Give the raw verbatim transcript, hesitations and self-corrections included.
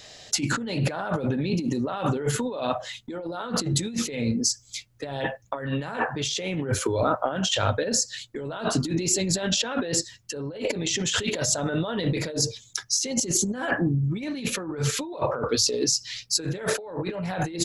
Tikune Gavra b'midi dilav l'refuah, you're allowed to do things that are not b'shem refuah on Shabbos. You're allowed to do these things on Shabbos because since it's not really for refuah purposes, so therefore we don't have the